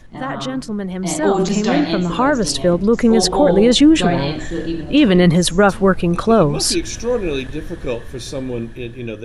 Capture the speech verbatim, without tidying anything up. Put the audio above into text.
That gentleman himself came in from the harvest field looking as courtly as usual, even in his rough working clothes. It must be extraordinarily difficult for someone, you know,